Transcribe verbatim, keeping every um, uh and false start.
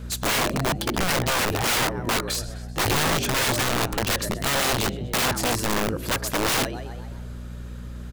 Speaking about how it works, the camera travels on and projects the image, bounces and reflects the light.